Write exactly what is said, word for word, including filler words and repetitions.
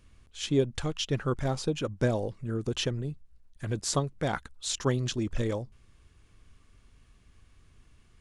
She had touched in her passage a bell near the chimney, and had sunk back, strangely pale.